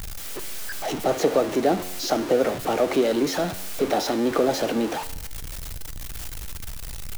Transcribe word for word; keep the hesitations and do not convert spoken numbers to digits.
Aipatzekoak dira San Pedro parrokia eliza eta San Nikolas ermita.